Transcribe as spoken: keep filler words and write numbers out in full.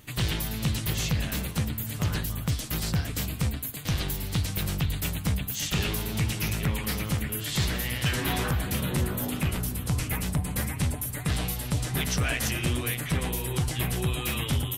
Try to encode the world.